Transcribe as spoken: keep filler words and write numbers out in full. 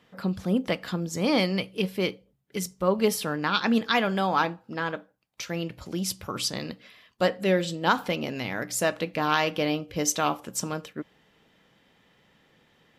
complaint that comes in, if it is bogus or not. I mean, I don't know. I'm not a trained police person, but there's nothing in there except a guy getting pissed off that someone threw.